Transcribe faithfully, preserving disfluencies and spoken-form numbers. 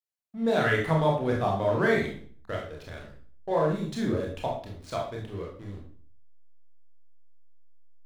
"Marry come up with a murrain," cried the Tanner, for he too had talked himself into a fume.